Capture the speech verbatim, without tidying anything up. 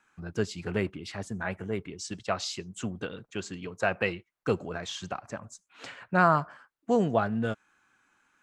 的这几个类别，现在是哪一个类别是比较显著的，就是有在被各国来施打这样子。那问完了